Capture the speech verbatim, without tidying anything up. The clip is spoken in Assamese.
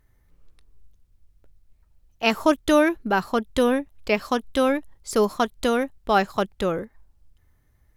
এসত্তৰ বাসত্তৰ তেসত্তৰ চৌসত্তৰ পঁইসত্তৰ